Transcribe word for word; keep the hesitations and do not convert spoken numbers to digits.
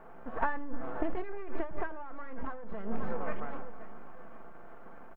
Um, this interview just got a lot more intelligent.